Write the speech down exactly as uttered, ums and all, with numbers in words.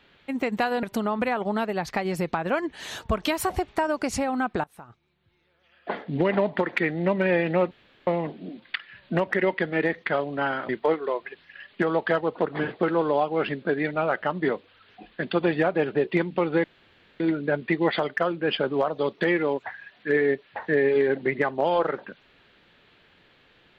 ¿Has intentado poner tu nombre a alguna de las calles de Padrón? ¿Por qué has aceptado que sea una plaza? Bueno, porque no me no, no, no creo que merezca una mi pueblo. Yo lo que hago es por mi pueblo, lo hago sin pedir nada a cambio. Entonces ya desde tiempos de, de antiguos alcaldes, Eduardo Otero, eh, eh, Villamor,